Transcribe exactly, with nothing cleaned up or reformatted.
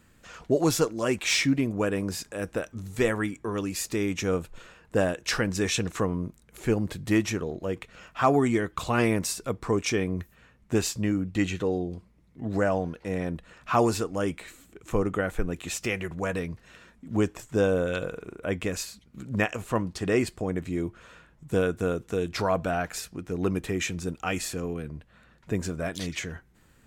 What was it like shooting weddings at that very early stage of that transition from film to digital? Like, how were your clients approaching this new digital realm, and how was it like photographing like your standard wedding with the, I guess, from today's point of view, the the the drawbacks with the limitations in I S O and things of that nature?